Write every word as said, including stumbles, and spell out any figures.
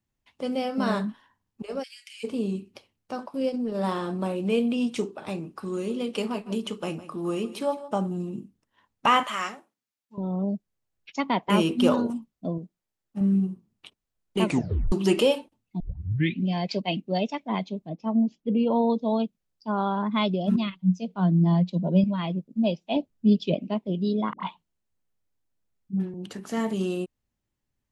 Thế nếu mà Ừ. nếu mà như thế thì tao khuyên là mày nên đi chụp ảnh cưới, lên kế hoạch đi chụp ảnh cưới trước tầm ba tháng Ừ. Chắc là tao để cũng kiểu ờ, ừ, ừm, để tao chụp cũng chụp dịch ấy. định ờ, chụp ảnh cưới chắc là chụp ở trong studio thôi cho hai đứa Ừ. nhà, chứ còn ờ, chụp ở bên ngoài thì cũng mệt phết, di chuyển các thứ đi lại. Ừm, thực ra thì